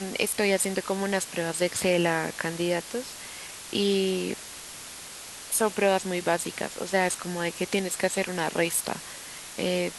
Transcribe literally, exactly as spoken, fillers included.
estoy haciendo como unas pruebas de Excel a candidatos y son pruebas muy básicas, o sea, es como de que tienes que hacer una resta. Eh,